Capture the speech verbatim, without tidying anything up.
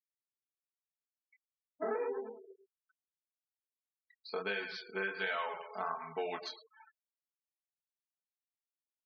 So there's there's our um, boards.